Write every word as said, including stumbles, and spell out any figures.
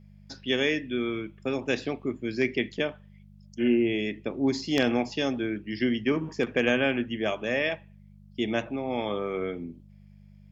inspiré de présentations que faisait quelqu'un qui est aussi un ancien de, du jeu vidéo, qui s'appelle Alain Le Diverdère, qui est maintenant euh,